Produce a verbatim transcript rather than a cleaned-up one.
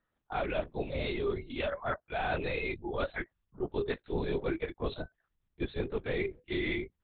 hablar con ellos y armar planes o hacer grupos de estudio, cualquier cosa. Yo siento que, que